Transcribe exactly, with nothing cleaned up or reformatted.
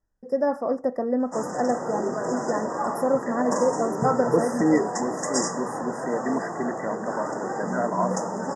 كده، فقُلت أكلمك وأسألك يعني تقول يعني أتصرّف معاها إزاي أو أقدر أساعدها بُصّي، إزاي؟ بُصّي، بُصّي، بُصّي، هي دي مشكلة يعني طبعًا جميع العصر.